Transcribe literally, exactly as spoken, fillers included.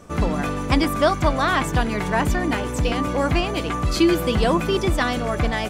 for and is built to last on your dresser, nightstand, or vanity. Choose the Yofi Design Organizer